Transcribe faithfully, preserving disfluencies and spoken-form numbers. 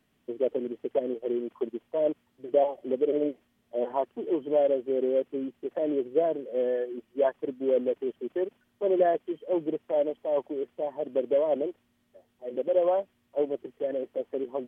وزارة المدرسة هەرێمی کوردستان بدا لەبەرەوەی هاتوو ئەو ژمارە زۆرەیە پێویستیەکان یەکجار زیاتر بووە لە پێشووتر و لەلایەکیش ئەو گرفتانە تاوەکو ئێستا هەر بەردەوامن لەبەرەوە ئەو مەترسیانە ئێستا سەری هەڵ